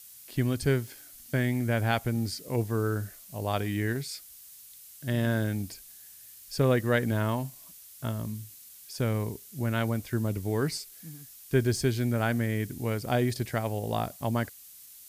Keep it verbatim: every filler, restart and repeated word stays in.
cumulative thing that happens over a lot of years. And so like right now, um, so when I went through my divorce, mm-hmm. the decision that I made was I used to travel a lot. All my